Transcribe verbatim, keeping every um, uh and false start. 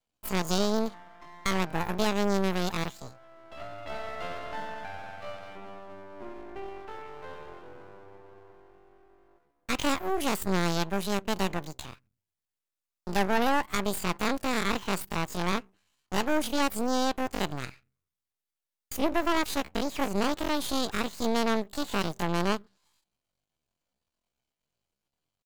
zloději alebo objavení nové archy. Aká úžasná je Božia pedagogika. Dovolil, aby sa tamtá archa stratila, lebo už viac nie je potrebná. Sľubovala však príchod najkrajšej archy menom Kecharitomene,